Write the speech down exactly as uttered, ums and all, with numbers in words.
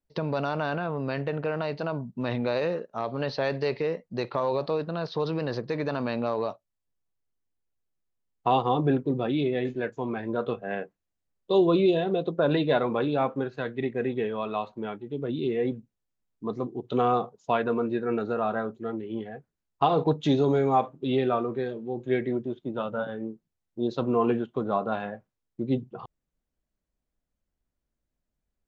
System बनाना है ना, maintain करना इतना महंगा है। आपने शायद देखे देखा होगा, तो इतना सोच भी नहीं सकते कितना महंगा होगा। हाँ हाँ बिल्कुल भाई, एआई प्लेटफॉर्म महंगा तो है। तो वही है, मैं तो पहले ही कह रहा हूँ भाई, आप मेरे से एग्री कर ही गए हो लास्ट में आके कि भाई एआई मतलब उतना फायदेमंद जितना नजर आ रहा है उतना नहीं है। हाँ कुछ चीजों में आप ये ला लो कि वो क्रिएटिविटी उसकी ज्यादा है, ये सब नॉलेज उसको ज्यादा है, क्योंकि